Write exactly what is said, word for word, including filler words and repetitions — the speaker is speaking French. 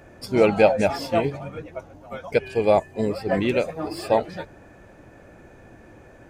Rue Albert Mercier, quatre-vingt-onze mille cent